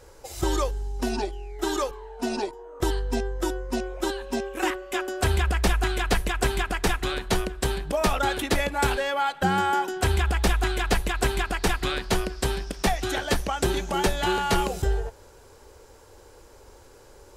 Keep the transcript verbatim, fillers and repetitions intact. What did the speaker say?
Duro, duro, duro, duro. Bora que viene arrebatado. Échale el panty para el lado.